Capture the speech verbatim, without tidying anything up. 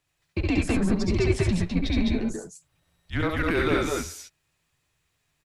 You have to realize